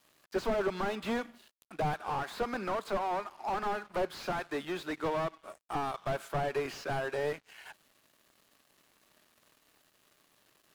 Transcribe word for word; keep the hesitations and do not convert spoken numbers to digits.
Just want to remind you that our sermon notes are on, on our website. They usually go up uh, by Friday, Saturday.